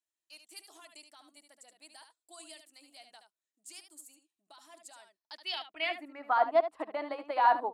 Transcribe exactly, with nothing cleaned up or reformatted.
ਇੱਥੇ ਤੁਹਾਡੇ ਕੰਮ ਦੇ ਤਜਰਬੇ ਦਾ ਕੋਈ ਅਰਥ ਨਹੀਂ ਰਹਿੰਦਾ ਜੇ ਤੁਸੀਂ ਬਾਹਰ ਜਾਣ ਅਤੇ ਆਪਣੀਆਂ ਜ਼ਿੰਮੇਵਾਰੀਆਂ ਛੱਡਣ ਲਈ ਤਿਆਰ ਹੋ।